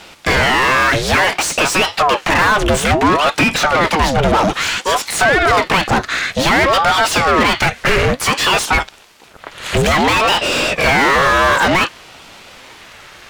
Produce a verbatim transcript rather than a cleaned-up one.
Якось, як тобі правду зробити так, щоб вона тебе збудувала. І в цьому, наприклад, я не боюся говорити, це чесно. Для мене,